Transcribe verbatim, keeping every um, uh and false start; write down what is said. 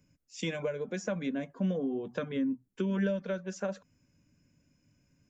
Sin embargo, pues también hay como, también tú la otra vez estabas